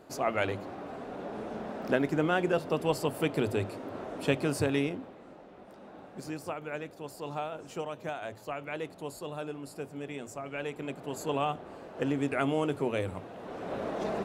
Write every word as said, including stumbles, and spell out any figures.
صعب عليك، لأنك إذا ما قدرت توصل فكرتك بشكل سليم يصير صعب عليك توصلها لشركائك، صعب عليك توصلها للمستثمرين، صعب عليك أنك توصلها اللي بيدعمونك وغيرهم.